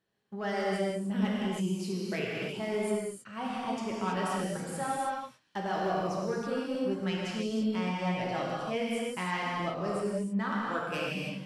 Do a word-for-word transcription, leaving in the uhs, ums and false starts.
was not easy to write because I had to get honest with myself about what was working with my teen and young adult kids and what was not working.